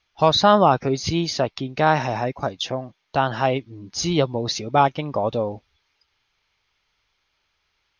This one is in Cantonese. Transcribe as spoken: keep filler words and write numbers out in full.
學生話佢知石建街係喺葵涌，但係唔知有冇小巴經嗰度